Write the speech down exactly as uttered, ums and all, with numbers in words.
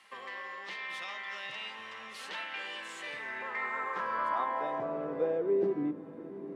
Something very new.